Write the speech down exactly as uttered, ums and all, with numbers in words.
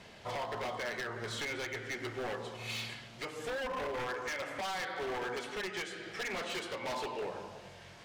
I'll talk about that here as soon as I get through the boards. The four board and a five board is pretty just pretty much just a muscle board.